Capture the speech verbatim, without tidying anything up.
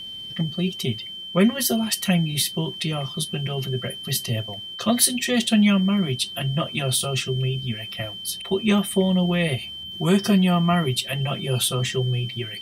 Completed. When was the last time you spoke to your husband over the breakfast table? Concentrate on your marriage and not your social media accounts. Put your phone away. Work on your marriage and not your social media accounts.